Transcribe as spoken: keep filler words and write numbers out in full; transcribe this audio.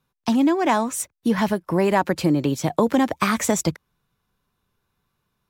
And you know what else? You have a great opportunity to open up access to